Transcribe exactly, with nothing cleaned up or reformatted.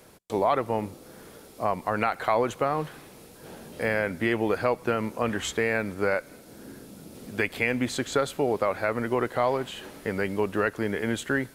A lot of them um, are not college bound, and be able to help them understand that they can be successful without having to go to college, and they can go directly into industry.